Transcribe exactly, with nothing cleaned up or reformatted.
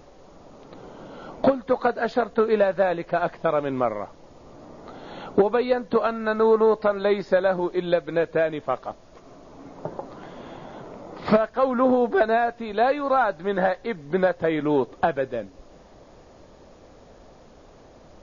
قلت قد أشرت إلى ذلك أكثر من مرة، وبينت أن لوطا ليس له إلا ابنتان فقط، فقوله بناتي لا يراد منها ابنتي لوط أبدا،